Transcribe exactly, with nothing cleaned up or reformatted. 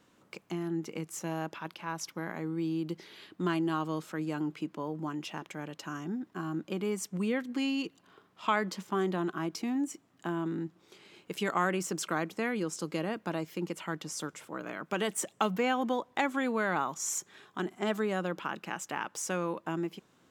and it's a podcast where I read my novel for young people, one chapter at a time. Um, it is weirdly hard to find on iTunes. Um, if you're already subscribed there, you'll still get it, but I think it's hard to search for there. But it's available everywhere else on every other podcast app. So um, if you